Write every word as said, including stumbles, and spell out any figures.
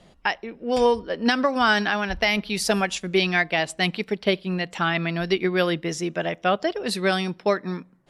I, well, number one, I want to thank you so much for being our guest. Thank you for taking the time. I know that you're really busy, but I felt that it was really important